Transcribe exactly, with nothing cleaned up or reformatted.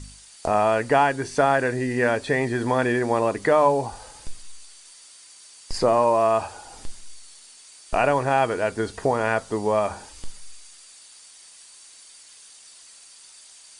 Uh, guy decided he uh, changed his mind. He didn't want to let it go. So uh, I don't have it at this point. I have to uh,